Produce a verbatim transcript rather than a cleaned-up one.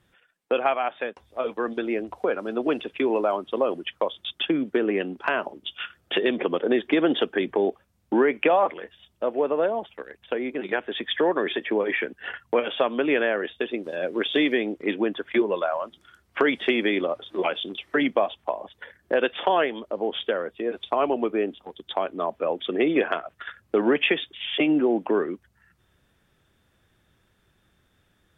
that have assets over a million quid. I mean, the winter fuel allowance alone, which costs two billion pounds to implement and is given to people regardless of whether they asked for it. So you, you have this extraordinary situation where some millionaire is sitting there receiving his winter fuel allowance, free T V license, free bus pass, at a time of austerity, at a time when we're being told to tighten our belts. And here you have the richest single group